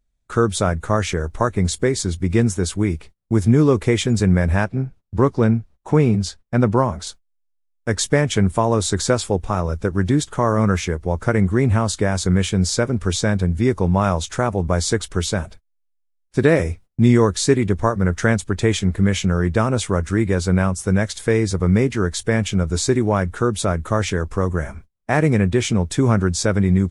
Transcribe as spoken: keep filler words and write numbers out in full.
Curbside carshare parking spaces begins this week, with new locations in Manhattan, Brooklyn, Queens, and the Bronx. Expansion follows successful pilot that reduced car ownership while cutting greenhouse gas emissions seven percent and vehicle miles traveled by six percent. Today, New York City Department of Transportation Commissioner Ydanis Rodriguez announced the next phase of a major expansion of the citywide curbside carshare program, adding an additional two hundred seventy new